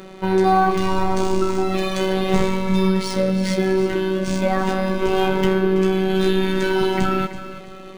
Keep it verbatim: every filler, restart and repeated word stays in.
深深地想念。